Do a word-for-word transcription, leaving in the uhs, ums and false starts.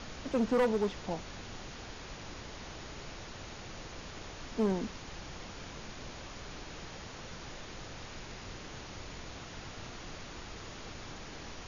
좀 들어보고 싶어. 응.